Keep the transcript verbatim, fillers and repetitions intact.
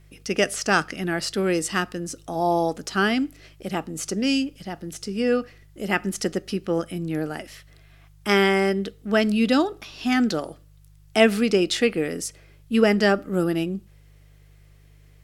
to get stuck in our stories happens all the time. It happens to me. It happens to you. It happens to the people in your life. And when you don't handle everyday triggers, you end up ruining